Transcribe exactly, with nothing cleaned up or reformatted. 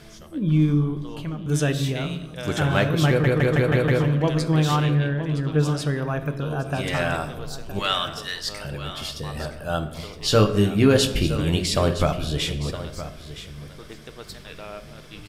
you came up with this idea. Which uh, microscope? What was going on in your in your business or your life at, the, at that yeah. time? Yeah, well, it's, it's kind of interesting. Um, so the U S P, the unique selling proposition, which